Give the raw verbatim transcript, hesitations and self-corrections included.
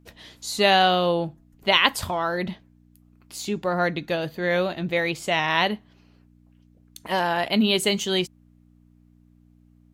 So that's hard. Super hard to go through and very sad. Uh, and he essentially